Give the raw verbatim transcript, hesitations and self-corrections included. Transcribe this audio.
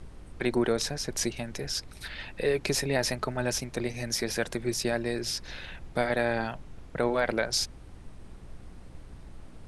rigurosas, exigentes, eh, que se le hacen como a las inteligencias artificiales para probarlas.